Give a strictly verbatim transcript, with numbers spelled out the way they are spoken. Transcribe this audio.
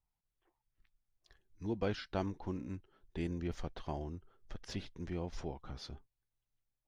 Nur bei Stammkunden, denen wir vertrauen, verzichten wir auf Vorkasse.